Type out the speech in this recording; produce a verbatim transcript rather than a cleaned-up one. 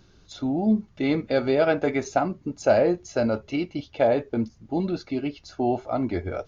zu, dem er während der gesamten Zeit seiner Tätigkeit beim Bundesgerichtshof angehörte.